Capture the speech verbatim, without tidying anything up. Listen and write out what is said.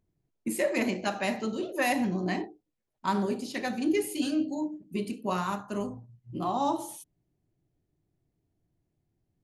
E você vê, a gente está perto do inverno, né? À noite chega a vinte e cinco, vinte e quatro. Nossa,